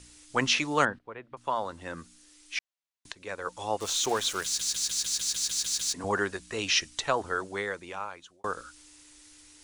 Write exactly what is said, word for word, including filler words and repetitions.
When she learned what had befallen him, she called together all the sorceresses in order that they should tell her where the eyes were.